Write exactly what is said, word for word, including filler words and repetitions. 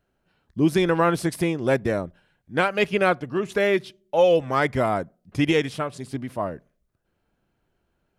Losing in the round of sixteen, let down. Not making out the group stage, oh my God. T D A Deschamps needs to be fired.